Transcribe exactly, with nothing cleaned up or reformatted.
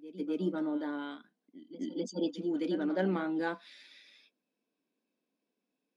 che derivano da le, le serie T V derivano dal manga.